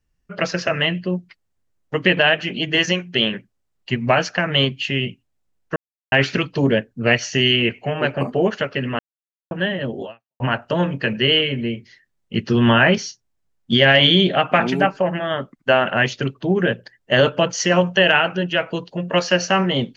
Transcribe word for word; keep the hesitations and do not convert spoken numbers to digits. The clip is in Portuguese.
processamento, propriedade e desempenho, que basicamente a estrutura vai ser como é Opa, composto aquele material, né, o- a forma atômica dele e tudo mais. E aí, a partir da o, forma da a estrutura, ela pode ser alterada de acordo com o processamento.